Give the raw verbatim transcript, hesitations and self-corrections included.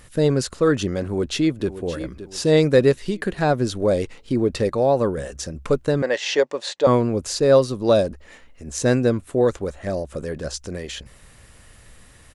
famous clergyman who achieved it for him, saying that if he could have his way, he would take all the Reds and put them in a ship of stone with sails of lead and send them forth with hell for their destination.